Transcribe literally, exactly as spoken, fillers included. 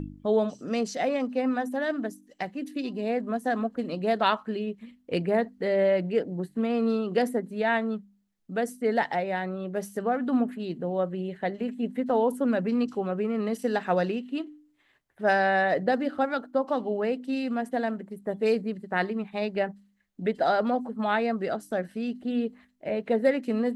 هو مش ايا كان مثلا، بس اكيد في اجهاد، مثلا ممكن اجهاد عقلي، اجهاد آه، ج- جسماني جسدي يعني. بس لا يعني، بس برضو مفيد، هو بيخليكي في تواصل ما بينك وما بين الناس اللي حواليكي. فده بيخرج طاقة جواكي، مثلا بتستفادي، بتتعلمي حاجة، بت... موقف معين بيأثر فيكي. آه، كذلك الناس